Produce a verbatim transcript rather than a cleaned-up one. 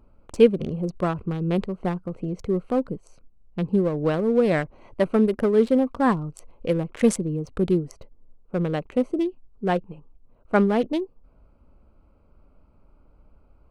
Activity has brought my mental faculties to a focus, and you are well aware that from the collision of clouds, electricity is produced. From electricity, lightning. From lightning,